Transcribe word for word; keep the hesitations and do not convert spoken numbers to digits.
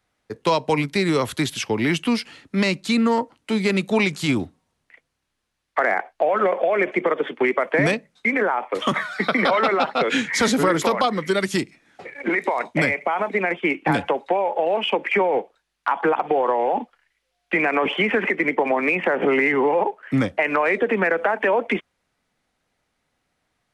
το απολυτήριο αυτής της σχολής τους με εκείνο του Γενικού Λυκείου. Ωραία. Όλο, όλη αυτή η πρόταση που είπατε ναι. είναι λάθος. είναι όλο λάθος. Σας ευχαριστώ. Λοιπόν, πάμε από την αρχή. Λοιπόν, ναι. ε, πάμε από την αρχή. Ναι. Θα το πω όσο πιο απλά μπορώ. Την ανοχή σας και την υπομονή σας λίγο. Ναι. Εννοείται ότι με ρωτάτε ό,τι